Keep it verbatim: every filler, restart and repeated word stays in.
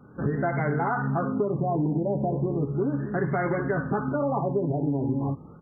Honda काढला, अक्षरशः रुग्णासारखे नसतील आणि साहेबांच्या सत्काराला हजर झाली नाही.